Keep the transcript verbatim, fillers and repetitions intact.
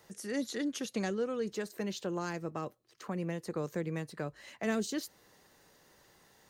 It's it's interesting. I literally just finished a live about twenty minutes ago, thirty minutes ago, and I was just